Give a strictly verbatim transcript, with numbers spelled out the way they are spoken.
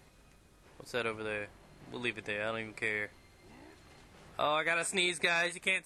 What's that over there? We'll leave it there. I don't even care. Oh, I gotta sneeze, guys. You can't